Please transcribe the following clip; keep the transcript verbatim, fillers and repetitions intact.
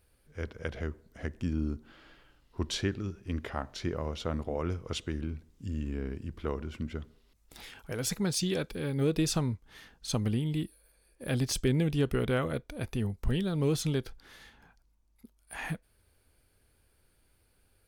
at, at have, have givet hotellet en karakter og også en rolle at spille i, øh, i plottet, synes jeg. Og ellers så kan man sige, at øh, noget af det, som, som vel egentlig er lidt spændende ved de her bøger, det er jo, at, at det er jo på en eller anden måde sådan lidt...